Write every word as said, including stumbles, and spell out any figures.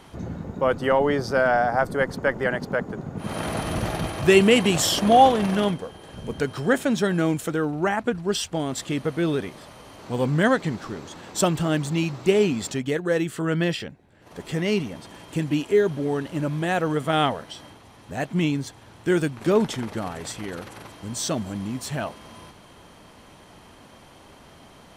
But you always uh, have to expect the unexpected. They may be small in number, but the Griffins are known for their rapid response capabilities. While American crews sometimes need days to get ready for a mission, the Canadians can be airborne in a matter of hours. That means they're the go-to guys here when someone needs help.